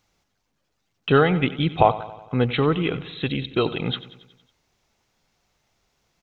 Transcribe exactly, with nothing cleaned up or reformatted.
During the epoch, a majority of the city's buildings were built in brick.